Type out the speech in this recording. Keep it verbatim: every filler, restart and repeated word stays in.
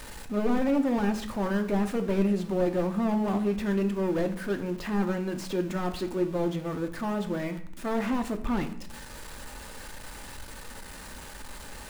Arriving at the last corner, Gaffer bade his boy go home while he turned into a red-curtained tavern that stood dropsically bulging over the causeway for half a pint.